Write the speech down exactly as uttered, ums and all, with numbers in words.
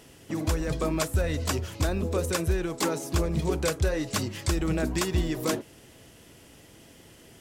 You were by my side, nine percent zero plus money, hold that tight. They don't believe it.